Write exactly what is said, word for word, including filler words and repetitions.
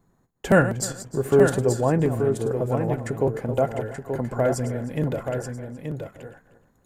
Turns refers to the winding member of an electrical conductor comprising an inductor.